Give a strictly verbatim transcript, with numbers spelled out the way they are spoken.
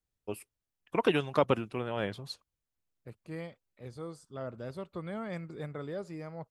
Pues, creo que yo nunca perdí un torneo de esos. Es que esos, la verdad, esos torneos en, en realidad sí damos